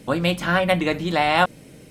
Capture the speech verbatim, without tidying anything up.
โอ้ยไม่ใช่นะเดือนที่แล้ว